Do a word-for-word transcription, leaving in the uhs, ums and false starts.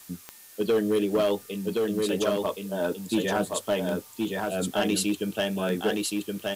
are doing really well in. They're doing really well in. Uh, D J Hazard's playing. Uh, D J Hazard's um, playing. Andy C's been playing. My Andy C's been playing.